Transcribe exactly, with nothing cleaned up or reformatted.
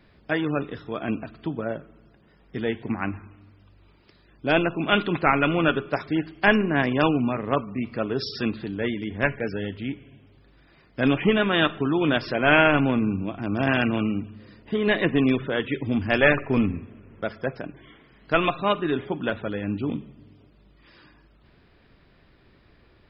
أيها الإخوة أن أكتب إليكم عنها، لأنكم أنتم تعلمون بالتحقيق أن يوم الرب كلص في الليل هكذا يجيء. لأنه حينما يقولون سلام وأمان حينئذ يفاجئهم هلاك بغتة كالمخاض للحبلى فلا ينجون.